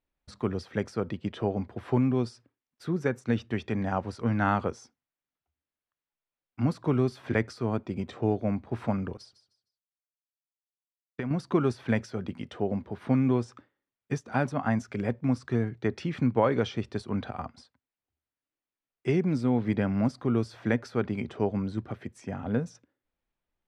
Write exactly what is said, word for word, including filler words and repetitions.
Musculus flexor digitorum profundus, zusätzlich durch den Nervus ulnaris. Musculus flexor digitorum profundus. Der Musculus flexor digitorum profundus ist also ein Skelettmuskel der tiefen Beugerschicht des Unterarms. Ebenso wie der Musculus flexor digitorum superficialis